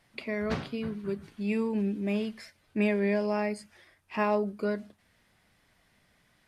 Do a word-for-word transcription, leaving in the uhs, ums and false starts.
Karaoke with you makes me realize how good